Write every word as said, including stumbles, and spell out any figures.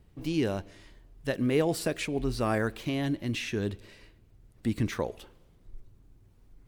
idea that male sexual desire can and should be controlled.